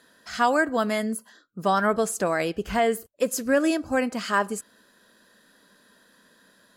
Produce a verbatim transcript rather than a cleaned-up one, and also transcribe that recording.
Empowered woman's vulnerable story, because it's really important to have these